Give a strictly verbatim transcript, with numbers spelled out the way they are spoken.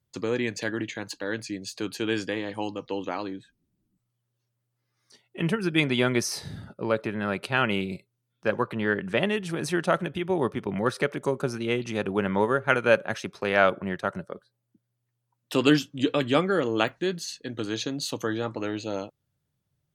Stability, integrity, transparency, and still to this day, I hold up those values. In terms of being the youngest elected in L A County, that work in your advantage as you were talking to people? Were people more skeptical because of the age? You had to win them over? How did that actually play out when you were talking to folks? So there's younger electeds in positions. So for example, there's a